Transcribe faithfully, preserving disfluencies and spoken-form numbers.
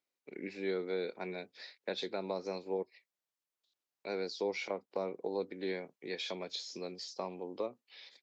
üzüyor ve, hani, gerçekten bazen zor Evet, zor şartlar olabiliyor yaşam açısından İstanbul'da.